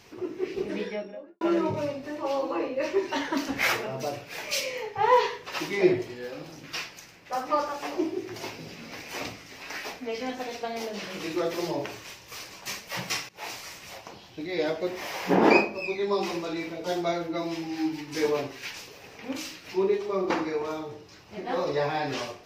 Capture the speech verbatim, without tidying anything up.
Sige. Takbo, takbo. Medyo masakit lang yung lagi. Sige, kwatro mo. Sige, apat. Kapunin mo ang pambalikan kan hanggang bewang. Kunin mo hanggang bewang. Ito, yahan o.